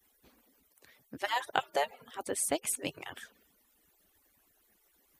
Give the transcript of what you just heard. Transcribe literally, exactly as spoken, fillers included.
Hver av dem hadde seks vinger.